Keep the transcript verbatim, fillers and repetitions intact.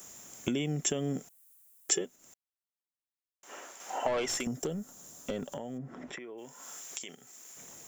Lim Chung-chit, Hoi Sing-tun, and Ong Teo Kim.